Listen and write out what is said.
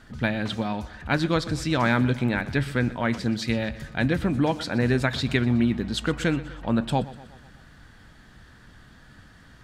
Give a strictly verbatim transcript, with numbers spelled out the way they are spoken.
player as well. As you guys can see, I am looking at different items here and different blocks, and it is actually giving me the description on the top